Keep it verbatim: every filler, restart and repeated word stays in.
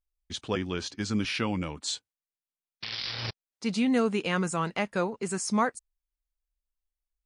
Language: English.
This playlist is in the show notes. Did you know the Amazon Echo is a smart